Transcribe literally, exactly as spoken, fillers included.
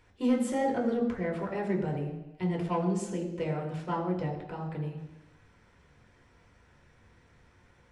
He had said a little prayer for everybody and had fallen asleep there on the flower-decked balcony.